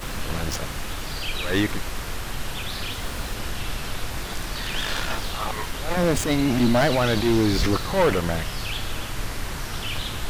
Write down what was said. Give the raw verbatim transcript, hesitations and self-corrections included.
Wednesday. Right, you could. Um, one other thing you might want to do is record them, actually.